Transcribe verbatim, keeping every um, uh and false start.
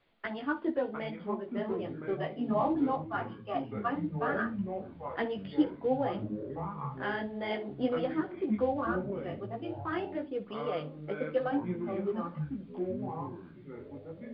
And you have to build mental resilience so that, you know, all the knockbacks you get, you bounce back and you keep going. And, um, you know, you have to go after it with every fibre of your being, as if your life depended on it.